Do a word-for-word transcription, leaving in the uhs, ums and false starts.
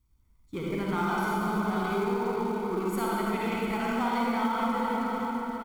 எத்தனை நாளா சொன்னாலும் ஒழுங்கா அந்த கடையை திறந்தாலே நான்